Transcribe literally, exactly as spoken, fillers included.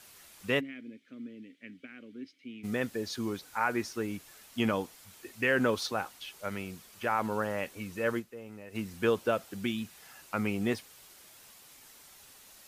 then having to come in and, and battle this team, Memphis, who is obviously, you know, they're no slouch. I mean, Ja Morant, he's everything that he's built up to be. I mean, this